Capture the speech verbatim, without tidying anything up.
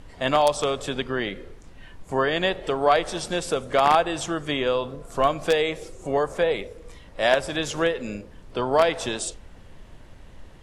and also to the Greek. For in it the righteousness of God is revealed from faith for faith, as it is written, the righteous